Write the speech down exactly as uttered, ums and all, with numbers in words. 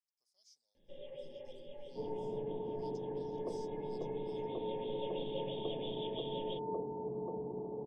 professional.